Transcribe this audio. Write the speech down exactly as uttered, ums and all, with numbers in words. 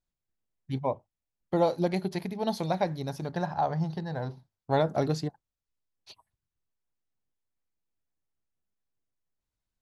Tipo, pero lo que escuché es que tipo no son las gallinas, sino que las aves en general, ¿verdad? Algo así.